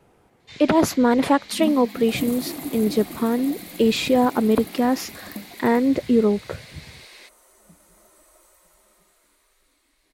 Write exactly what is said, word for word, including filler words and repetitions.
It has manufacturing operations in Japan, Asia, Americas, and Europe.